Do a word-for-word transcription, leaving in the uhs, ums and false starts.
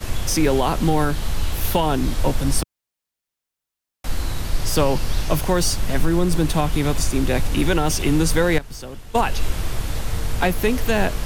see a lot more fun open source. So, of course, everyone's been talking about the Steam Deck, even us, in this very episode, but I think that